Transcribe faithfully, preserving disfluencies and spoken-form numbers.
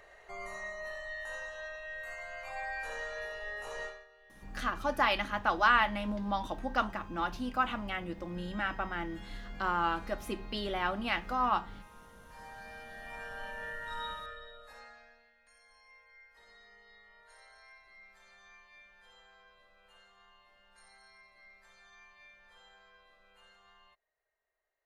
ค่ะเข้าใจนะคะแต่ว่าในมุมมองของผู้กำกับเนาะที่ก็ทำงานอยู่ตรงนี้มาประมาณ เอ่อ เกือบสิบปีแล้วเนี่ยก็